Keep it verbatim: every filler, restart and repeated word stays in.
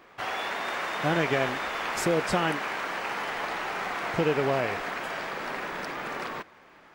And again, third time, put it away.